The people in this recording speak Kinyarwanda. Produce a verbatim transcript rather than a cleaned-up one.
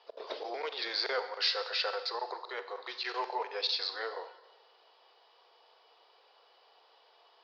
Umwungirize umushakashatsi wo ku rwego rw'igihugu yashyizweho